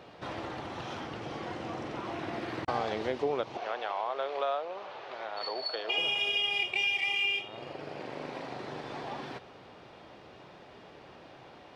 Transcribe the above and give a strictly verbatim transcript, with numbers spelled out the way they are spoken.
À, những cái cuốn lịch nhỏ nhỏ lớn lớn à, đủ kiểu.